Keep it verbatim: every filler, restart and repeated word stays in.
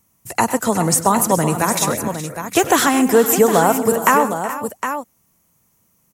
Ethical and responsible manufacturing. Get the high-end goods you'll love without, without